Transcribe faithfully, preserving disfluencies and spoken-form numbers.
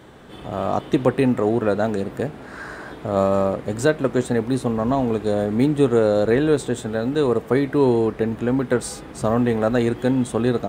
அத்திப்பட்டின்ற ஊரில் தாங்க இருக்குது. எக்ஸாக்ட் லொக்கேஷன் எப்படி சொன்னோன்னா உங்களுக்கு மீஞ்சூர் ரயில்வே ஸ்டேஷன்லேருந்து ஒரு ஃபைவ் டு டென் கிலோமீட்டர்ஸ் சரௌண்டிங்கில் தான் இருக்குதுன்னு சொல்லியிருக்காங்க.